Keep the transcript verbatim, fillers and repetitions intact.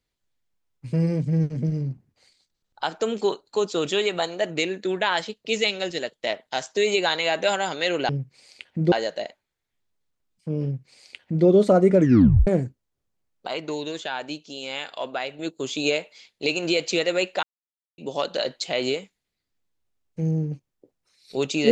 हम्म हम्म हम्म। अब तुम को, को सोचो, ये बंदा दिल टूटा आशिक किस एंगल से लगता है, हंसते हुए ये गाने गाते हैं और हमें रुला हम्म, दो। आ जाता है। हम्म दो दो शादी कर हैं। भाई दो दो शादी की हैं और बाइक भी खुशी है, लेकिन ये अच्छी बात है भाई, काम बहुत अच्छा है ये, हम्म वो चीज